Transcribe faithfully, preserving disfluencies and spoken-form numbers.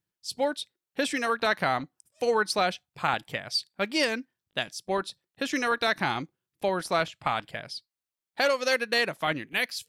sportshistorynetwork.com forward slash podcasts. Again, that's sportshistorynetwork.com forward slash podcasts. Head over there today to find your next